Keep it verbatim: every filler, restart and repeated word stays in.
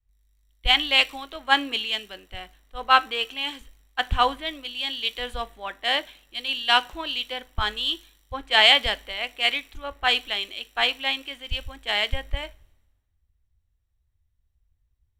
Ten lakh हो तो one million बनता है। तो अब आप देख लें a thousand million litres of water, यानी लाखों लीटर पानी पहुंचाया जाता है, कैरिड थ्रू अ पाइपलाइन, एक पाइपलाइन के ज़रिए पहुंचाया जाता है